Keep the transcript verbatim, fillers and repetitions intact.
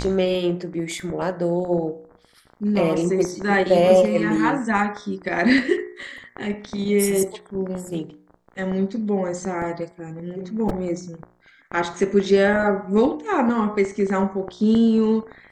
investimento, bioestimulador, é, Nossa, limpeza isso de daí você ia pele. arrasar aqui, cara. Aqui é, Essas tipo, coisas assim. é muito bom essa área, cara, muito bom mesmo. Acho que você podia voltar, não, a pesquisar um pouquinho,